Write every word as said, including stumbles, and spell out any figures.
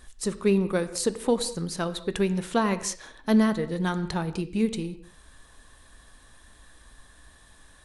of green growths had forced themselves between the flags and added an untidy beauty.